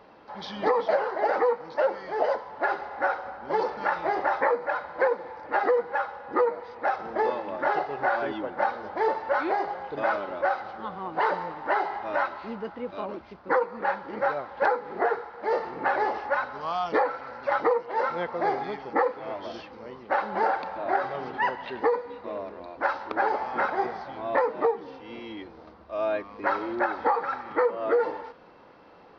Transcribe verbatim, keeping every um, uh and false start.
Push it, push it. This thing. This thing. Ага. Не дотрепал, типа. Да. Ну, я когда вышел, она вышла через. Ай, ты.